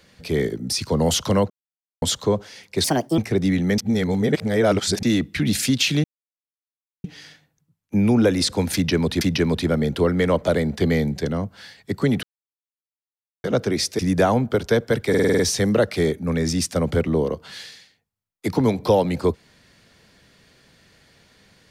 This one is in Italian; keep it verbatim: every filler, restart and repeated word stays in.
che si conoscono, che sono incredibilmente nei momenti più difficili. Nulla li sconfigge emotivamente, o almeno apparentemente, no? E quindi la tristezza di down per te perché sembra che non esistano per loro. È come un comico